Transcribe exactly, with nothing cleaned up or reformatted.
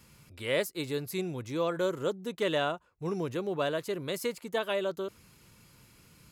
Gas एजन्सीन म्हजी order रद्द केल्या म्हूण म्हज्या मोबायलाचेर मॅसेज कित्याक आयला तर?